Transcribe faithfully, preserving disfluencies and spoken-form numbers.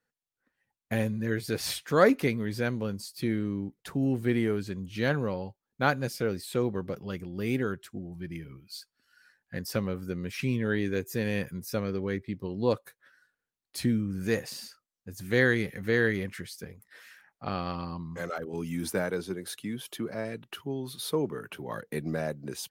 And there's a striking resemblance to Tool videos in general, not necessarily sober, but like later Tool videos, and some of the machinery that's in it and some of the way people look to this. It's very, very interesting. Um, and I will use that as an excuse to add Tool's Sober to our In Madness